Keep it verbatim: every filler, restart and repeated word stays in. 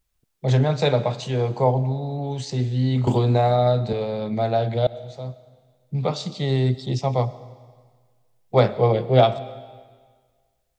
Moi, j'aime bien, tu sais, la partie euh, Cordoue, Séville, Grenade, euh, Malaga, tout ça. Une partie qui est, qui est sympa. Ouais, ouais, ouais, ouais. Après,